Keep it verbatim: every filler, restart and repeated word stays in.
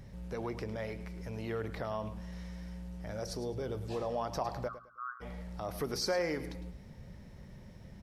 that we can make in the year to come. And that's a little bit of what I want to talk about. Uh, for the saved,